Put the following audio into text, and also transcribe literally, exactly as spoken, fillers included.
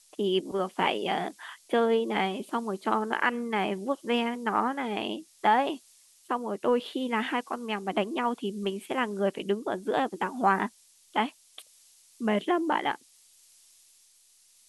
thì vừa phải uh, chơi này, xong rồi cho nó ăn này, vuốt ve nó này đấy, xong rồi đôi khi là hai con mèo mà đánh nhau thì mình sẽ là người phải đứng ở giữa và giảng hòa đấy, mệt lắm bạn ạ.